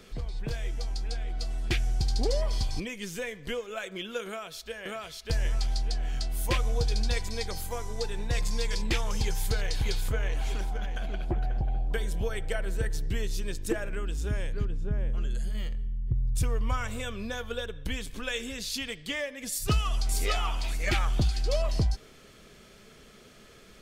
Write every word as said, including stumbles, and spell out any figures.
Niggas ain't built like me, look how I stand, how I stand. Fuckin' with the next nigga, fuckin' with the next nigga, knowin' he a fan, he a fan. Banks boy got his ex-bitch and it's tatted on his hand, on his hand, on his hand. To remind him never let a bitch play his shit again, nigga suck, suck. Yeah, yeah.